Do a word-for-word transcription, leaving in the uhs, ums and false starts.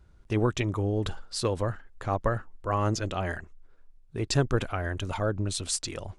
They worked in gold, silver, copper, bronze, and iron. They tempered iron to the hardness of steel.